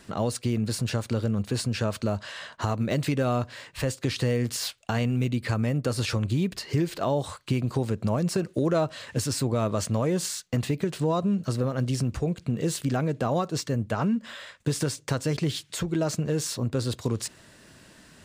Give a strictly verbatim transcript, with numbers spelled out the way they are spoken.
ausgehen. Wissenschaftlerinnen und Wissenschaftler haben entweder festgestellt, ein Medikament, das es schon gibt, hilft auch gegen Covid neunzehn, oder es ist sogar was Neues entwickelt worden. Also wenn man an diesen Punkten ist, wie lange dauert es denn dann, bis das tatsächlich zugelassen ist und bis es produziert?